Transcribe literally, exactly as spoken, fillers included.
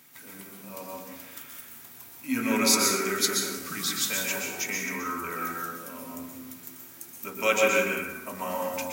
And, um, you'll notice that there's a pretty substantial change order there. Um, the budgeted amount